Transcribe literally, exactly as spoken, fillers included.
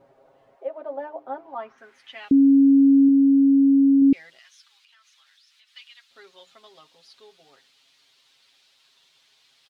It would allow unlicensed chaplains as school counselors if they get approval from a local school board.